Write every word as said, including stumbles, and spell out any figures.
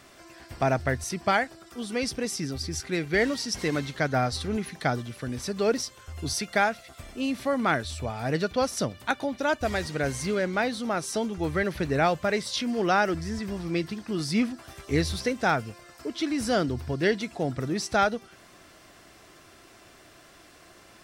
Para participar, os M E Is precisam se inscrever no Sistema de Cadastro Unificado de Fornecedores, o SICAF, e informar sua área de atuação. A Contrata Mais Brasil é mais uma ação do governo federal para estimular o desenvolvimento inclusivo e sustentável, utilizando o poder de compra do Estado